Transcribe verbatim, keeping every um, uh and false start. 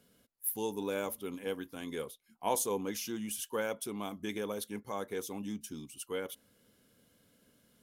full of laughter and everything else. Also, make sure you subscribe to my Big Head Light Skin podcast on YouTube. Subscribe.